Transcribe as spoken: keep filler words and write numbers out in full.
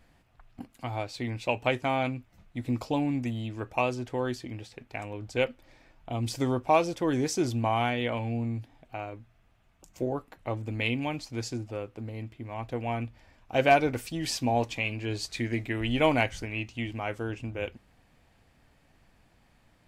Uh, so you install Python. You can clone the repository, so you can just hit download zip. Um, so the repository, this is my own uh, fork of the main one. So this is the, the main Pimenta one. I've added a few small changes to the G U I. You don't actually need to use my version, but